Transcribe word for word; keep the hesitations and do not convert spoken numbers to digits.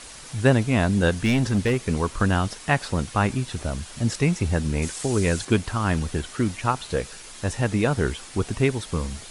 Then again, the beans and bacon were pronounced excellent by each of them, and Stacy had made fully as good time with his crude chopsticks as had the others with the tablespoons.